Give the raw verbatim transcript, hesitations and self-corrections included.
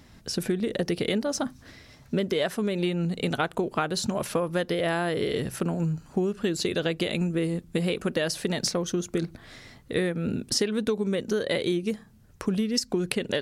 selvfølgelig, at det kan ændre sig. Men det er formentlig en, en ret god rettesnor for, hvad det er øh, for nogle hovedprioriteter, regeringen vil, vil have på deres finanslovsudspil. Øhm, selve dokumentet er ikke politisk godkendt,